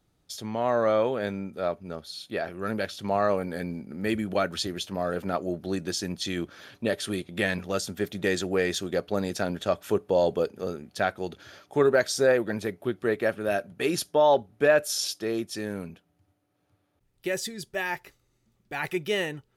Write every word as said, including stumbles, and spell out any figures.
tomorrow, and uh, no, yeah, running backs tomorrow, and, and maybe wide receivers tomorrow. If not, we'll bleed this into next week. Again, less than fifty days away, so we got plenty of time to talk football, but uh, tackled quarterbacks today. We're going to take a quick break after that. Baseball bets, stay tuned. Guess who's back? Back again.